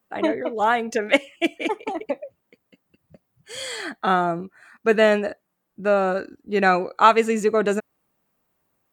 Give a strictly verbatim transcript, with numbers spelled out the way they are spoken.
I know you're lying to me. um, but then the, you know, obviously Zuko doesn't